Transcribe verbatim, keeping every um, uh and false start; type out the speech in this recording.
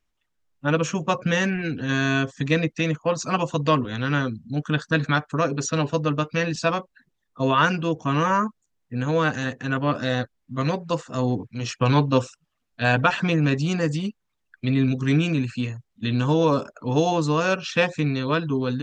انا بشوف باتمان آه، في جانب تاني خالص، انا بفضله. يعني انا ممكن اختلف معاك في الرأي، بس انا بفضل باتمان لسبب. هو عنده قناعة ان هو آه، انا ب- آه، بنظف او مش بنظف، آه، بحمي المدينة دي من المجرمين اللي فيها. لان هو وهو صغير شاف ان والده